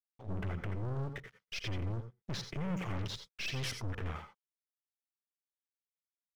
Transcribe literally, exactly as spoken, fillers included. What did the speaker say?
Bruder Donald Steno ist ebenfalls Skisportler.